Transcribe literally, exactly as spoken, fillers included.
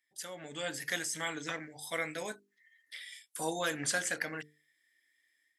سواء موضوع الذكاء الاصطناعي اللي ظهر مؤخرًا دوّة، فهو المسلسل كمان